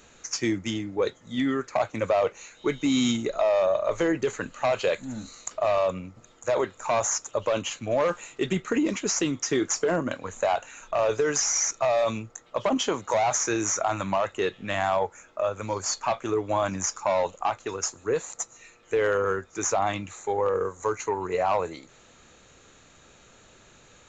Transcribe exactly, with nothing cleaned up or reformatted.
to be what you're talking about would be uh, a very different project. Mm. Um, that would cost a bunch more. It'd be pretty interesting to experiment with that. Uh, there's um, a bunch of glasses on the market now. Uh, the most popular one is called Oculus Rift. They're designed for virtual reality.